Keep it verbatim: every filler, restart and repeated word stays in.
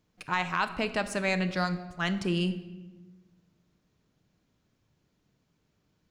I have picked up Savannah drunk plenty.